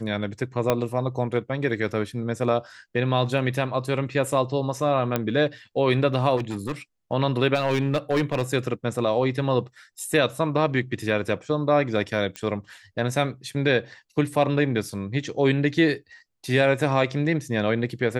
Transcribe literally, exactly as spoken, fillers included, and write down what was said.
Yani bir tık pazarları falan da kontrol etmen gerekiyor tabii. Şimdi mesela benim alacağım item atıyorum piyasa altı olmasına rağmen bile o oyunda daha ucuzdur. Ondan dolayı ben oyunda oyun parası yatırıp mesela o item alıp siteye atsam daha büyük bir ticaret yapmış olurum. Daha güzel kar yapmış olurum. Yani sen şimdi full farmdayım diyorsun. Hiç oyundaki ticarete hakim değil misin? Yani oyundaki piyasaya